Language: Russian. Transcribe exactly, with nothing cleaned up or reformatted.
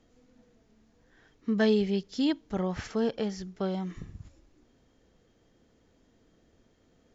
боевики про фсб